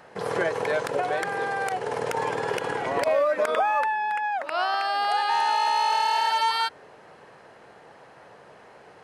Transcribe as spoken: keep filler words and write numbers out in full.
Stress their momentum. Oh, no.